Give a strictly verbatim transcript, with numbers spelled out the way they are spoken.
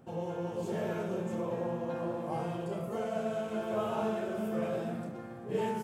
Oh, share the joy, find a friend, find a friend. It's